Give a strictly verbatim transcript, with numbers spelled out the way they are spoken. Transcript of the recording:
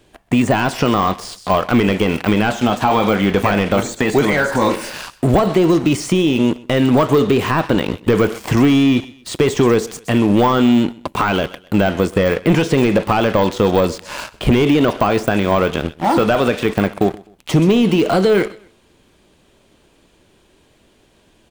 these astronauts, or I mean, again, I mean, astronauts, however you define yeah, it, or space with air quotes, what they will be seeing and what will be happening. There were three space tourists and one pilot, and that was there. Interestingly, the pilot also was Canadian of Pakistani origin, huh? So that was actually kind of cool. To me, the other